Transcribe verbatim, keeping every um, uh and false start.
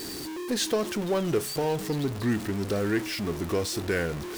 They start to wander far from the group in the direction of the Gosserdam,